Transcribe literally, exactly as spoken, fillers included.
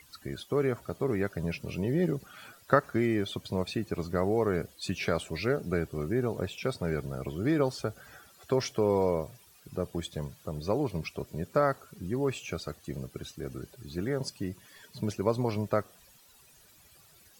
история, в которую я, конечно же, не верю, как и, собственно, во все эти разговоры сейчас уже, до этого верил, а сейчас, наверное, разуверился в то, что, допустим, там с Залужным что-то не так, его сейчас активно преследует Зеленский. В смысле, возможно, так